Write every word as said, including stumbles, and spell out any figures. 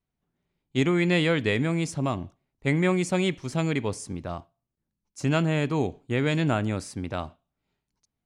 이로 인해 열네 명이 사망, 백 명 이상이 부상을 입었습니다. 지난해에도 예외는 아니었습니다.